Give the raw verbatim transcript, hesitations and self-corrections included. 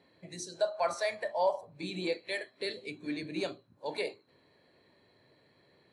This is the percent of B reacted till equilibrium. Okay.